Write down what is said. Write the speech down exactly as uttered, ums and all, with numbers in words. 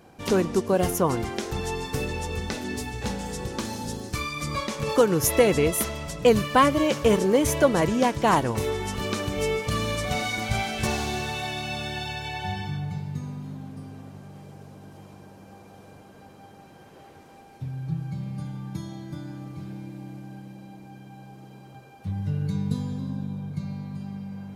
En tu corazón. Con ustedes, el Padre Ernesto María Caro.